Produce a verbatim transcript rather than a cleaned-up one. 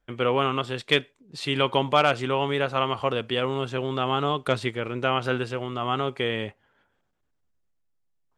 Pero bueno, no sé, es que si lo comparas y luego miras a lo mejor de pillar uno de segunda mano, casi que renta más el de segunda mano que...